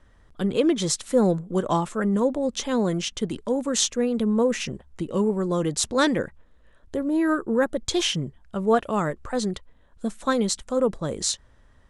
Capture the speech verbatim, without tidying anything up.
An Imagist film would offer a noble challenge to the overstrained emotion, the overloaded splendor, the mere repetition of what are at present the finest photoplays.